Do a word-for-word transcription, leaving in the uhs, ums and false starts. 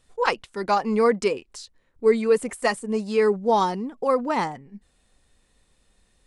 quite forgotten your date. Were you a success in the year one or when?